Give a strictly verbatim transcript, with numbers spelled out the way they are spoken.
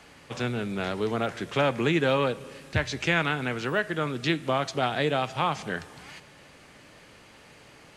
And uh, we went up to Club Lido at Texarkana, and there was a record on the jukebox by Adolf Hoffner.